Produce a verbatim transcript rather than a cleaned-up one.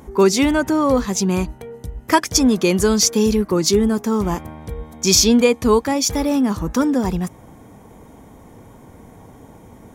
五重塔をはじめ、各地に現存している五重塔は地震で倒壊した例がほとんどあります。